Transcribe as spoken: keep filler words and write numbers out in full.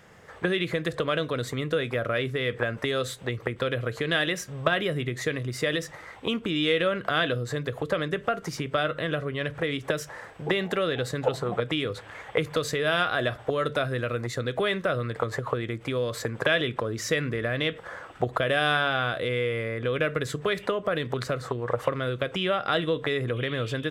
Los dirigentes tomaron conocimiento de que a raíz de planteos de inspectores regionales, varias direcciones liceales impidieron a los docentes justamente participar en las reuniones previstas dentro de los centros educativos. Esto se da a las puertas de la rendición de cuentas, donde el Consejo Directivo Central, el CODICEN de la ANEP, buscará eh, lograr presupuesto para impulsar su reforma educativa, algo que desde los gremios docentes